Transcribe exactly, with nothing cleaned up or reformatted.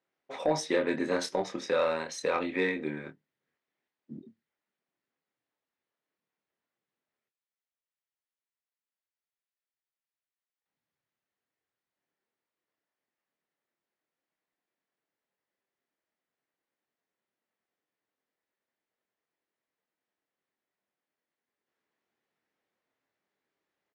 En France, il y avait des instances où ça c'est arrivé de